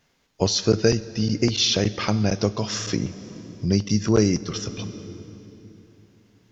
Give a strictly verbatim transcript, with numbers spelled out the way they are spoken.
Os fyddai di eisiau paned o goffi, wnei di ddweud wrth y plant.